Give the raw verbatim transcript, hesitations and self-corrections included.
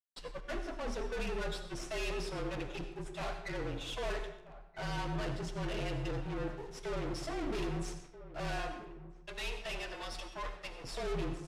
So the principles are pretty much the same, so I'm going to keep this talk fairly short. Um, I just want to add that here, storing soybeans, uh, the main thing and the most important thing in soybeans